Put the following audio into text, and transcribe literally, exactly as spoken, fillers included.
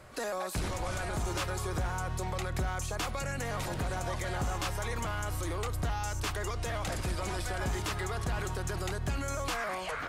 Sigo volando ciudad en ciudad, tumbando el club, ya no paraneo, con cara de que nada va a salir más. Soy un rockstar, tú que goteo. Estoy donde yo les dije que iba a estar, ustedes donde están no lo veo.